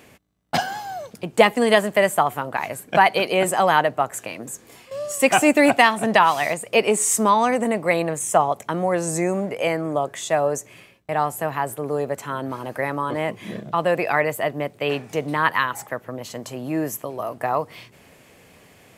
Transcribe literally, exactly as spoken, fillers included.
It definitely doesn't fit a cell phone, guys, but it is allowed at Bucs games. sixty-three thousand dollars. It is smaller than a grain of salt. A more zoomed-in look shows it also has the Louis Vuitton monogram on it, yeah. although the artists admit they did not ask for permission to use the logo.